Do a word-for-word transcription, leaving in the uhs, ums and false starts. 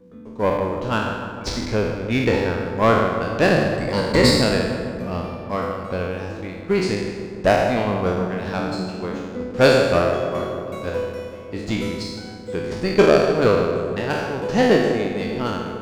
go over time. It's because we need to have margin of benefit. The undiscounted uh, margin of benefit has to be increasing. That's the only way we're going to have a situation where the present value margin of benefit is decreasing. So if you think about the real natural tendency in the economy,